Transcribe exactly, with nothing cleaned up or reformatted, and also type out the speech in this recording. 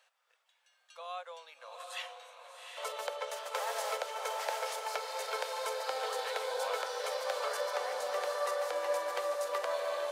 God only knows.